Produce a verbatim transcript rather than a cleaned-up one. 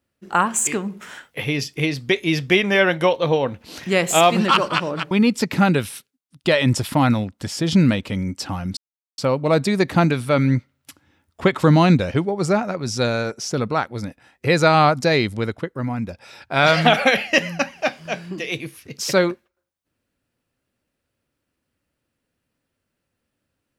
Ask him. He's he's he's been there and got the horn. Yes, um, been there, got the horn. We need to kind of get into final decision-making time. So, well, I do the kind of um, quick reminder. Who? What was that? That was uh, Cilla Black, wasn't it? Here's our Dave with a quick reminder. Um, Dave. So.